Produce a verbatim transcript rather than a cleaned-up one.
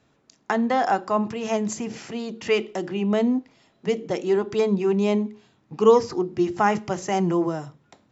under a comprehensive free trade agreement with the European Union growth would be five percent lower